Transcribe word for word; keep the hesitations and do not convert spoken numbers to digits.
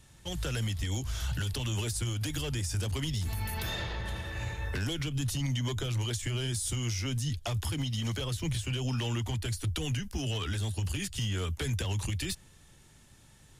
Quant à la météo, le temps devrait se dégrader cet après-midi. Le job dating du bocage bressuirais ce jeudi après-midi. Une opération qui se déroule dans le contexte tendu pour les entreprises qui peinent à recruter.